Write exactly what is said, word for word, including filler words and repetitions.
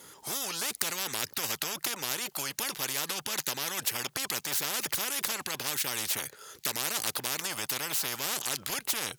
હું ઉલ્લેખ કરવા માંગતો હતો કે મારી કોઈ પણ ફરિયાદો પર તમારો ઝડપી પ્રતિસાદ ખરેખર પ્રભાવશાળી છે. તમારા અખબારની વિતરણ સેવા અદ્ભુત છે.